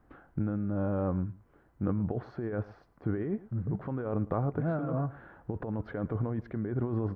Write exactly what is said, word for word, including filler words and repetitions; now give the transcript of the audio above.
een, um, een Boss C S twee, mm-hmm. ook van de jaren tachtig. Ja, ja. Wat dan waarschijnlijk toch nog iets beter was dan